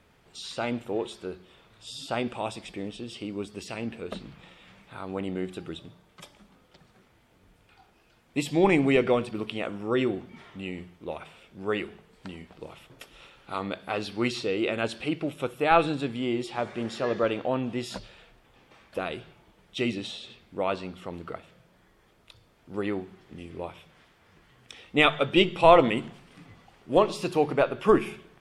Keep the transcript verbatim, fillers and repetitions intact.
same thoughts, the same past experiences. He was the same person um, when he moved to Brisbane. This morning we are going to be looking at real new life. Real new life. Um, as we see, and as people for thousands of years have been celebrating on this day, Jesus rising from the grave. Real new life. Now, a big part of me wants to talk about the proof